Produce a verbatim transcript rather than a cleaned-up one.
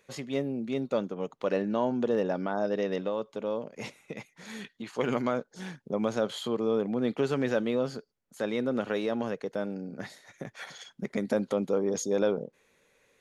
Sí, bien, bien tonto, porque por el nombre de la madre del otro, y fue lo más, lo más absurdo del mundo. Incluso mis amigos saliendo nos reíamos de qué tan, de qué tan tonto había sido la,